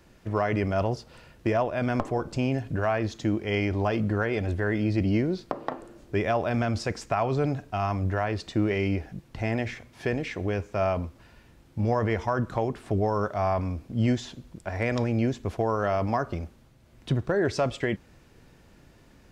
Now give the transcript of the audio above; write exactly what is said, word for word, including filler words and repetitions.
variety of metals. The L M M fourteen dries to a light gray and is very easy to use. The L M M six thousand um, dries to a tannish finish with um, more of a hard coat for um, use, handling use before uh, marking. To prepare your substrate,